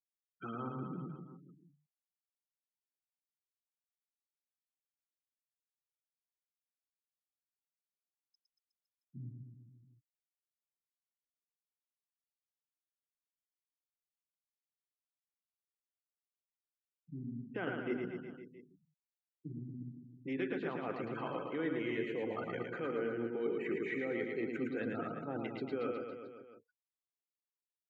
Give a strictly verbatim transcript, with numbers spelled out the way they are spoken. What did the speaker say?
嗯。嗯。嗯，这样你嗯，你这个想法挺好的，因为你也说嘛，你的客人如果有需要也可以住在那，那你这个